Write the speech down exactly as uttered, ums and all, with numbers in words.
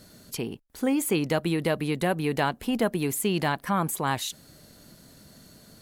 Please see w w w dot p w c dot com slash